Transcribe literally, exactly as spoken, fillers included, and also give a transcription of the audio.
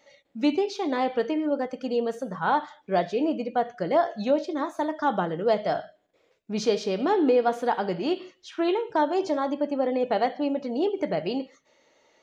විදේශ ණය ප්‍රතිව්‍යුහගත කිරීම සඳහා රජයෙන් ඉදිරිපත් කළ යෝජනා සලකා බලනු ඇත. විශේෂයෙන්ම මේ වසර අගදී ශ්‍රී ලංකාවේ ජනාධිපතිවරණය පැවැත්වීමට නියමිත බැවින්